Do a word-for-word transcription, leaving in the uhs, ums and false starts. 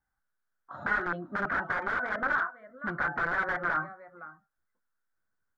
Jolín, me encantaría verla, me encantaría verla.